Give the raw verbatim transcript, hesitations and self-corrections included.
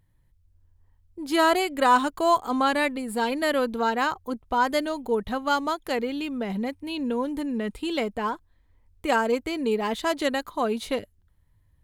જ્યારે ગ્રાહકો અમારા ડિઝાઈનરો દ્વારા ઉત્પાદનો ગોઠવવામાં કરેલી મહેનતની નોંધ નથી લેતા, ત્યારે તે નિરાશાજનક હોય છે.